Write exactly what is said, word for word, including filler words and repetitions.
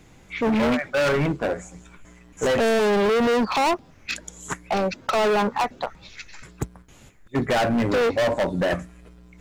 Mm-hmm. Very interesting. Let's uh, Lee Ho and Korean actor. You got me with both of them.